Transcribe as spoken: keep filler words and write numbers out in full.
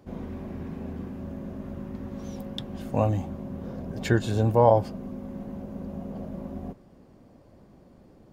It's funny. The church is involved.